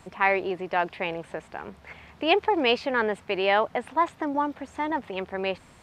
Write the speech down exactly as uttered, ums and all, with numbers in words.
entire EasyDog training system. The information on this video is less than one percent of the information